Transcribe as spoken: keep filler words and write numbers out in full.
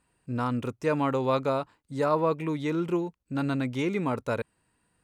ನಾನ್ ನೃತ್ಯ ಮಾಡೋವಾಗ ಯಾವಾಗ್ಲೂ ಎಲ್ರೂ ನನ್ನನ್ನ ಗೇಲಿ ಮಾಡ್ತಾರೆ.